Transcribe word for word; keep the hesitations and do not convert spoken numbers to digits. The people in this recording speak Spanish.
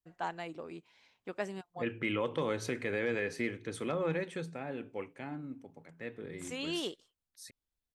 ventana y lo vi. Yo casi me muero. El piloto es el que debe de decir, de su lado derecho está el volcán Popocatépetl y Sí, pues sí,